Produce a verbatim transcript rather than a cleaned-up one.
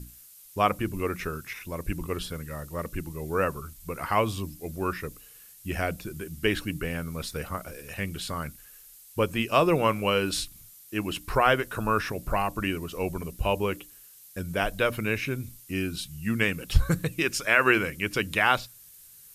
A lot of people go to church. A lot of people go to synagogue. A lot of people go wherever. But houses of, of worship, you had to basically ban unless they hanged a sign. But the other one was it was private commercial property that was open to the public, and that definition is you name it. It's everything. It's a gas